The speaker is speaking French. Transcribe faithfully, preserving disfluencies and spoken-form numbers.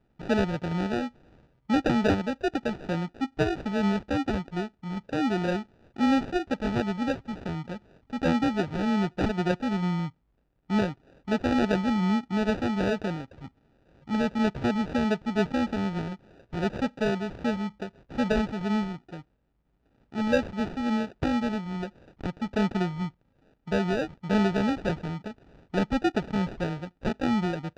Cela va carnaval, l'étendard de toute personne qui pense venir contempler du coin de l'œil une sainte parade divertissante, tout en désirant une salle de gâteau de minuit. Mais le carnaval de minuit ne ressemble à aucun autre. Il est une tradition de plus de cinq cents ans, avec ses codes, ses rites, ses danses et musiques. Il laisse des souvenirs indélébiles à quiconque le vit. D'ailleurs, dans les années soixante, la petite Française attendait avec